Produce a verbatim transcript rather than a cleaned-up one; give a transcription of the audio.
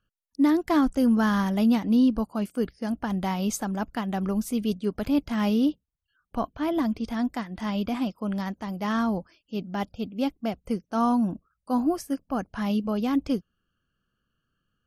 นางกล่าวเติมว่าระยะนี้บ่ค่อยฝืดเครื่องปานใดสำหรับการดำรงชีวิตอยู่ประเทศไทยเพราะภายหลังที่ทางการไทยได้ให้คนงานต่างด้าวเฮ็ดบัตรเฮ็ดเวียกแบบถูกต้องก็รู้สึกปลอดภัยบ่ย้านถึก